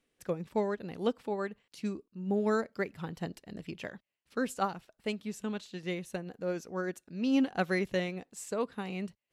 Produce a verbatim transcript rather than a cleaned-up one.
going forward, and I look forward to more great content in the future. First off, thank you so much to Jason. Those words mean everything. So kind.